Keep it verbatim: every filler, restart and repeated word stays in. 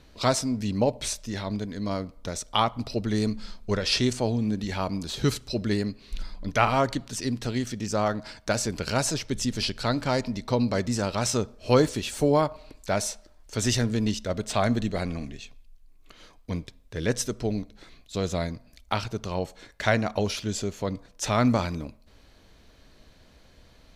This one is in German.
Rassen wie Mops, die haben dann immer das Atemproblem, oder Schäferhunde, die haben das Hüftproblem. Und da gibt es eben Tarife, die sagen, das sind rassespezifische Krankheiten, die kommen bei dieser Rasse häufig vor, das versichern wir nicht, da bezahlen wir die Behandlung nicht. Und der letzte Punkt soll sein, achtet darauf, keine Ausschlüsse von Zahnbehandlung.